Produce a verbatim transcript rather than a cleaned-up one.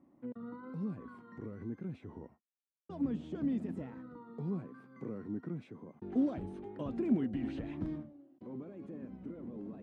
Лайф прагне кращого. Ровно щомісяця. Лайф прагне кращого. Лайф. Отримуй більше. Обирайте Travel Life.